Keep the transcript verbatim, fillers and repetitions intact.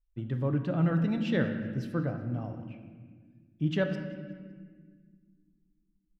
be devoted to unearthing and sharing this forgotten knowledge. Each episode